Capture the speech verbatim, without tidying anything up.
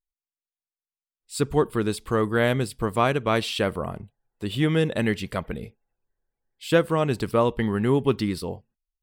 Support for this program is provided by Chevron, the human energy company. Chevron is developing renewable diesel,